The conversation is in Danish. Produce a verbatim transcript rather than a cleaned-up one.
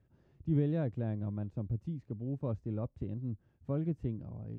de vælgererklæringer, man som parti skal bruge for at stille op til enten Folketing og